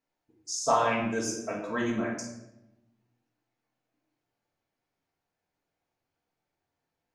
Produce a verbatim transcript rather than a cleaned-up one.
sign this agreement.